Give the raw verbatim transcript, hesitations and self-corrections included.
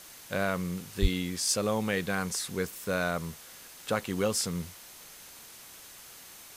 um, the Salome dance with um, Jackie Wilson.